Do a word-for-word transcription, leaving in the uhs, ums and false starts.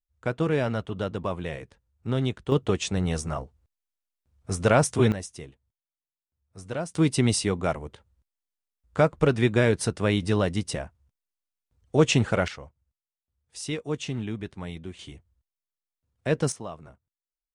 которые она туда добавляет, но никто точно не знал. Здравствуй, Настель. Здравствуйте, месье Гарвуд. Как продвигаются твои дела, дитя? Очень хорошо. Все очень любят мои духи. Это славно.